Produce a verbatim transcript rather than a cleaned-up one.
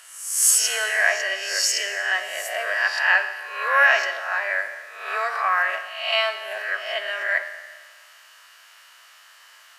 steal your identity or steal your money is they would have to have your identifier, your card, and your PIN number.